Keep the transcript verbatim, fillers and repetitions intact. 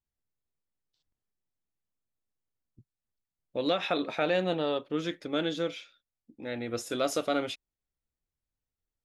والله حل... حاليا انا بروجكت مانجر. يعني بس للاسف انا مش